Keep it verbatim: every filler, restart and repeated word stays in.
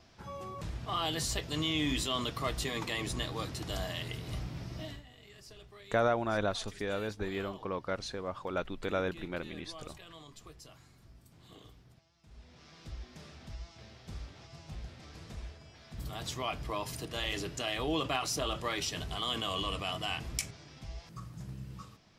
Alright, let's take the news on the Criterion Games Network today. Cada una de las sociedades debieron colocarse bajo la tutela del primer ministro. That's right, Prof. Today is a day all about celebration, and I know a lot about that.